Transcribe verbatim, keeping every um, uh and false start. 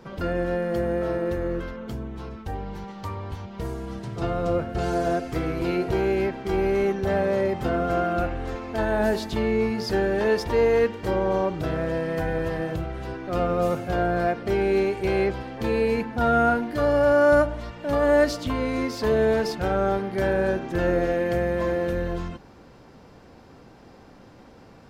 Oh, happy if ye labor, as Jesus did for men. Oh, happy if ye hunger, as Jesus hungered then.